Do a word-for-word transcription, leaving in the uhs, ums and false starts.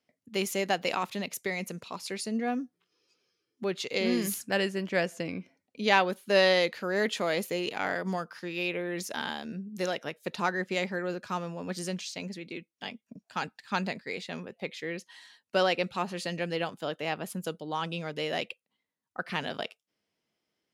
they say that they often experience imposter syndrome, which is mm, that is interesting. Yeah, with the career choice, they are more creators. Um, they like like photography. I heard was a common one, which is interesting because we do like con- content creation with pictures. But like imposter syndrome, they don't feel like they have a sense of belonging, or they like are kind of like